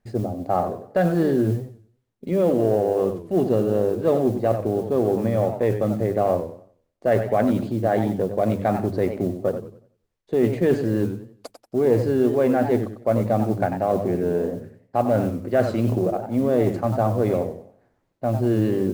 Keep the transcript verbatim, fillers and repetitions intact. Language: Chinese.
是蛮大的，但是因为我负责的任务比较多，所以我没有被分配到在管理替代役的管理干部这一部分，所以确实我也是为那些管理干部感到觉得他们比较辛苦啦，因为常常会有像是